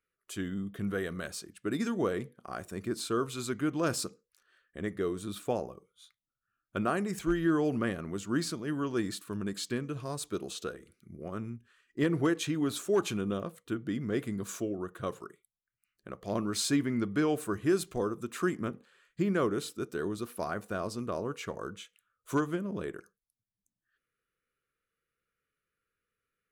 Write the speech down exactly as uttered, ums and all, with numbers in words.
to convey a message. But either way, I think it serves as a good lesson, and it goes as follows. A ninety-three-year-old man was recently released from an extended hospital stay, one in which he was fortunate enough to be making a full recovery. And upon receiving the bill for his part of the treatment, he noticed that there was a five thousand dollars charge for a ventilator.